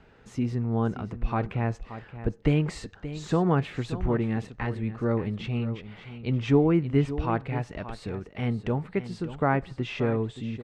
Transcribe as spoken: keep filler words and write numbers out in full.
season one of the podcast. But thanks so much for supporting us as we grow and change. Enjoy this podcast episode, and don't forget to subscribe to the show so you